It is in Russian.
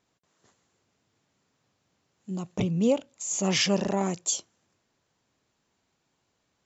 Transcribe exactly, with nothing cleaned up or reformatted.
например сожрать